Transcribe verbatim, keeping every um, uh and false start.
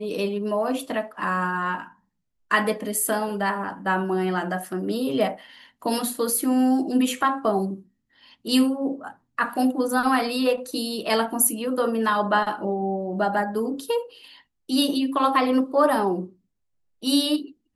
Ele mostra a, a depressão da, da mãe lá da família como se fosse um, um bicho-papão. E o, a conclusão ali é que ela conseguiu dominar o, ba, o Babadook e, e colocar ele no porão. E